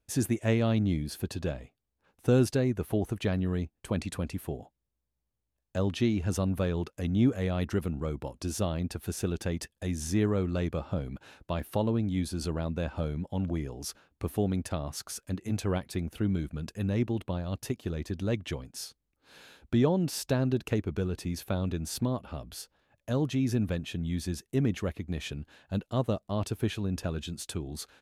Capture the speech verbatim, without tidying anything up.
This is the A I news for today, Thursday, the fourth of January, twenty twenty-four. L G has unveiled a new A I-driven robot designed to facilitate a zero-labor home by following users around their home on wheels, performing tasks and interacting through movement enabled by articulated leg joints. Beyond standard capabilities found in smart hubs, L G's invention uses image recognition and other artificial intelligence tools